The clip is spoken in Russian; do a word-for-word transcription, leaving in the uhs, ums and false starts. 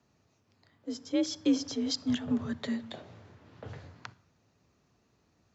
здесь и здесь не работает